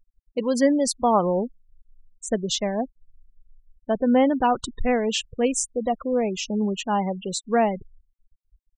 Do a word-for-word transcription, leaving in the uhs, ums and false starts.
"It was in this bottle," said the sheriff, "that the men about to perish placed the declaration which I have just read."